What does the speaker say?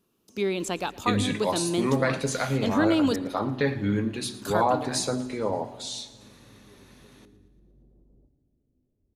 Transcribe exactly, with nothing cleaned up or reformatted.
Im Südosten reicht das Areal an den Rand der Höhen des Bois de Saint-Georges.